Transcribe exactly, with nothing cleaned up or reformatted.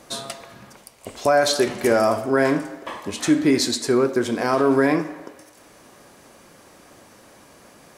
A plastic uh, ring. There's two pieces to it. There's an outer ring